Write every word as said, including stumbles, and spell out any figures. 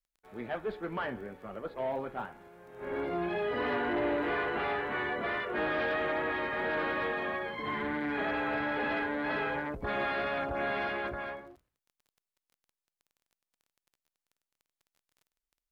We have this reminder in front of us all the time.